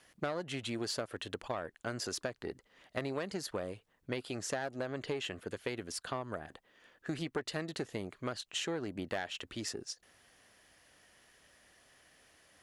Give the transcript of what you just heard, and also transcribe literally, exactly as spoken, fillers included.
Malagigi was suffered to depart, unsuspected, and he went his way, making sad lamentation for the fate of his comrade, who he pretended to think must surely be dashed to pieces.